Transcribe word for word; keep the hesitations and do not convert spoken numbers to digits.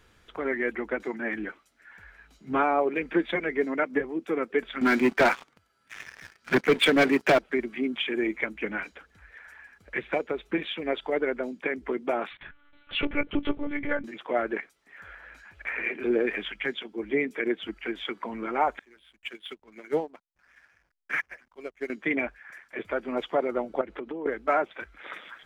squadra che ha giocato meglio, ma ho l'impressione che non abbia avuto la personalità, la personalità per vincere il campionato. È stata spesso una squadra da un tempo e basta, soprattutto con le grandi squadre. È successo con l'Inter, è successo con la Lazio, è successo con la Roma, con la Fiorentina è stata una squadra da un quarto d'ora e basta.